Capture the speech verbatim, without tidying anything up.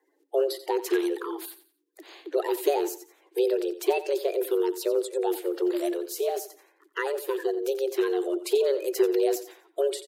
und Dateien auf. Du erfährst, wie du die tägliche Informationsüberflutung reduzierst, einfache digitale Routinen etablierst und